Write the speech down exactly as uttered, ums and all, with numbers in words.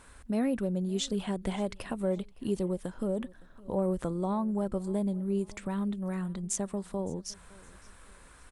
Married women usually had the head covered either with a hood or with a long web of linen wreathed round and round in several folds.